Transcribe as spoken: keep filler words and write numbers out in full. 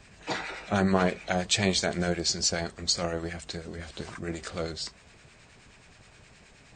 I might uh, change that notice and say, I'm sorry, we have to we have to really close.